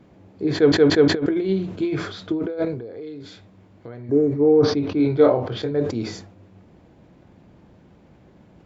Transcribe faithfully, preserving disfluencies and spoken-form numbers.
It simply gives students the edge when they go seeking job opportunities.